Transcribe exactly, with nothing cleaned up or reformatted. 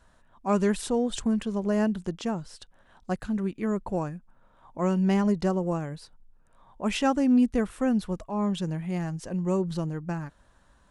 Are their souls to enter the land of the just, like country Iroquois, or unmanly Delawares? Or shall they meet their friends with arms in their hands and robes on their back?